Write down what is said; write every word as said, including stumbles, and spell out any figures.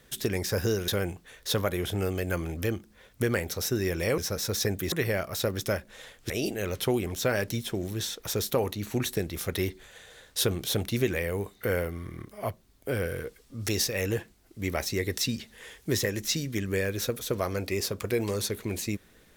udstilling, så hed det sådan, så var det jo sådan noget med, når man, hvem, hvem er interesseret i at lave det, så, så sendte vi det her, og så hvis der er en eller to, jamen, så er de Toves, og så står de fuldstændig for det, som, som de vil lave, øhm, og øh, hvis alle, vi var cirka ti, hvis alle ti ville være det, så, så var man det, så på den måde, så kan man sige,